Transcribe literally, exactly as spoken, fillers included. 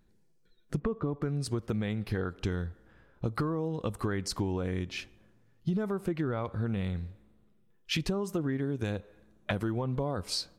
The book opens with the main character, a girl of grade school age. You never figure out her name. She tells the reader that everyone barfs,